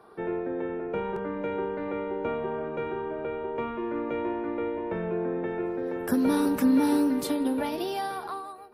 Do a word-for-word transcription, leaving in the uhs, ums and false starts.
Come on, come on, turn the radio on.